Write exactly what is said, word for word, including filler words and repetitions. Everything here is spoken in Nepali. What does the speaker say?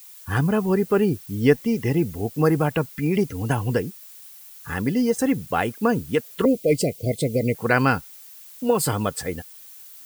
हाम्रा वरिपरि यति धेरै भोकमरीबाट पीडित हुँदाहुँदै हामीले यसरी बाइकमा यत्रो पैसा खर्च गर्ने कुरामा म सहमत छैन।